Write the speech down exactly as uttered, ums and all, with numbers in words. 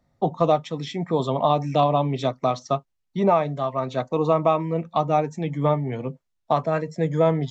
o kadar çalışayım ki o zaman adil davranmayacaklarsa yine aynı davranacaklar. O zaman ben bunların adaletine güvenmiyorum. Adaletine güvenmeyeceğim